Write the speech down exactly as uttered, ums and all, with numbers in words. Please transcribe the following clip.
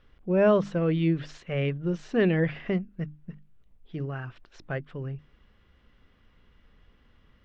Well, so you've saved the sinner. He laughed spitefully.